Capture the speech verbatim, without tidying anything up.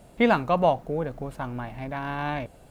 ที่หลังก็บอกกูเดี๋ยวกูสั่งใหม่ให้ได้